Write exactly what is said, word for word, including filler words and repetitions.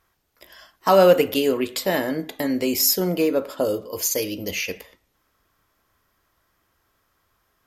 However, the gale returned, and they soon gave up hope of saving the ship.